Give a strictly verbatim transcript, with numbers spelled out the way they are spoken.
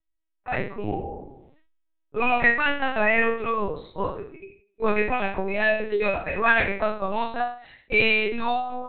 como lo que van a traer otros, o, o la comunidad de la peruana que está famosa, eh, no